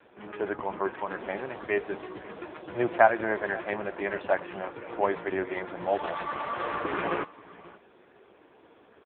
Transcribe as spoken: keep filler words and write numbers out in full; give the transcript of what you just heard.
to the going virtual entertainment and create this new category of entertainment at the intersection of toys, video games, and mobile.